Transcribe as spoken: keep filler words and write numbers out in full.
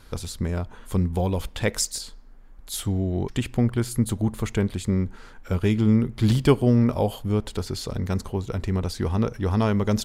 Das ist mehr von Wall of Text zu Stichpunktlisten, zu gut verständlichen äh, Regeln, Gliederungen auch wird. Das ist ein ganz großes ein Thema, das Johanna, Johanna immer ganz